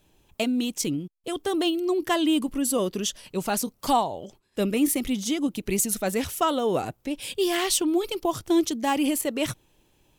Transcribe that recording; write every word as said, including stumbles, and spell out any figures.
é meeting. Eu também nunca ligo para os outros. Eu faço call. Também sempre digo que preciso fazer follow-up. E acho muito importante dar e receber